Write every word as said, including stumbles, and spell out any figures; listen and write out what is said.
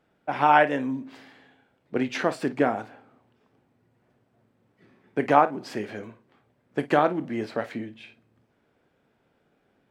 to hide, and but he trusted God. That God would save him. That God would be his refuge.